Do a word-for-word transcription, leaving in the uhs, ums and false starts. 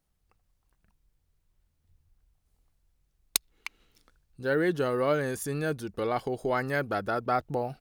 Jerry John Rawlings si nye dukplɔla xoxoa nye gbadagba kpɔ.